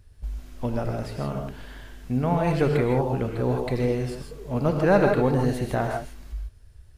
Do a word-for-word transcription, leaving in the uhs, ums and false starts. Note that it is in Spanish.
o la relación no es lo que vos, lo que vos querés, o no te da lo que vos necesitas,